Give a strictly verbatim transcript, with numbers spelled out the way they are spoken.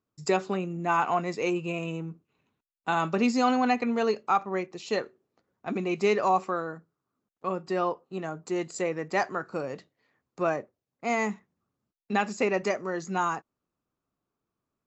definitely not on his A game. Um, but he's the only one that can really operate the ship. I mean, they did offer, or Dill, you know, did say that Detmer could, but eh, not to say that Detmer is not